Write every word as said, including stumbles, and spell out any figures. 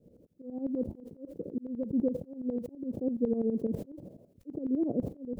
Là, votre tête, les applications n'ont pas de stage de l'orientation, c'est-à-dire sur le